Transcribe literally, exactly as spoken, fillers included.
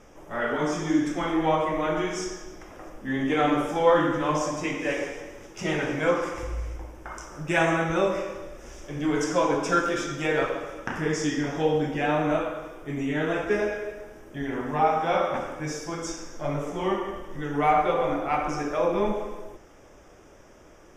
All right, once you do the twenty walking lunges, you're gonna get on the floor. You can also take that can of milk, gallon of milk, and do what's called a Turkish get up. Okay, so you're gonna hold the gallon up in the air like that. You're gonna rock up, this foot's on the floor. You're gonna rock up on the opposite elbow.